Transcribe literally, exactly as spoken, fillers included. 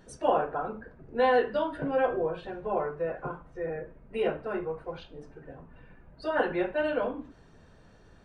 Sparbank, när de för några år sedan valde att eh, delta i vårt forskningsprogram, så arbetade de